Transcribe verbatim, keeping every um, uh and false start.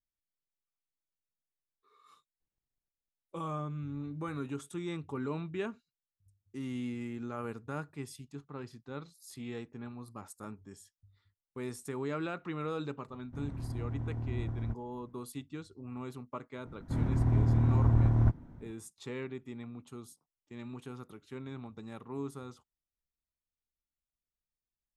Am, bueno, yo estoy en Colombia y la verdad que sitios para visitar, sí, ahí tenemos bastantes. Pues te voy a hablar primero del departamento en el que estoy ahorita, que tengo dos sitios. Uno es un parque de atracciones que es enorme, es chévere, tiene muchos, tiene muchas atracciones, montañas rusas,